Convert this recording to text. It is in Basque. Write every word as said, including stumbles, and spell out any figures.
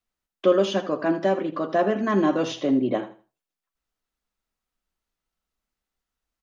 Tolosako Kantabriko tabernan adosten dira.